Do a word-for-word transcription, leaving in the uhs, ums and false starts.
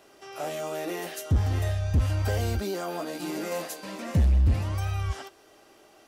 Are you with it? Baby, I wanna get it.